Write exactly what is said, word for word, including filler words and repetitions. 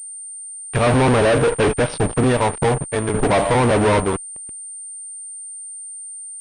Gravement malade, elle perd son premier enfant et ne pourra pas en avoir d'autre.